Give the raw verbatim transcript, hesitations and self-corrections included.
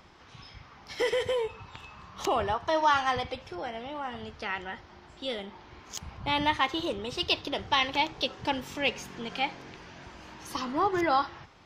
โหแล้วไปวางอะไรไปทั่วนะไม่วางในจานวะพี่เอิญนั่นนะคะที่เห็นไม่ใช่เกล็ดขนมปังนะคะเกล็ดคอนเฟลกซ์นะคะสามรอบเลยเหรอ